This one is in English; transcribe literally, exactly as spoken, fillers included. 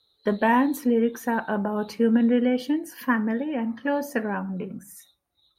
The band's lyrics are about human relations, family, and close surroundings.